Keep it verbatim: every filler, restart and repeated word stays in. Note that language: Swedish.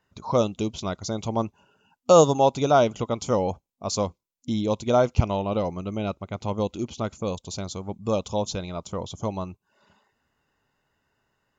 skönt uppsnack. Och sen tar man över med A T G Live klockan två. Alltså i A T G Live-kanalerna då. Men då menar jag att man kan ta vårt uppsnack först och sen så börjar travsändningarna två. Så får man